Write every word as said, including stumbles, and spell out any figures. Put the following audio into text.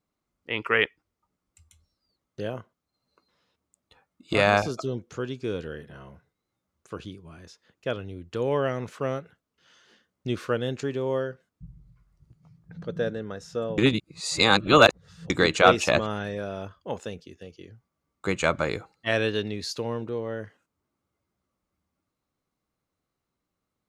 ain't great. Yeah. Yeah. This is doing pretty good right now for heat wise. Got a new door on front, new front entry door. Put that in myself. You did, yeah, you know that. A great job, Chad. My, uh, oh, thank you, thank you. Great job by you. Added a new storm door.